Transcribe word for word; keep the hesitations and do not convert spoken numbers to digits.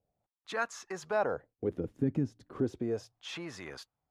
Jets is better, with the thickest, crispiest, cheesiest,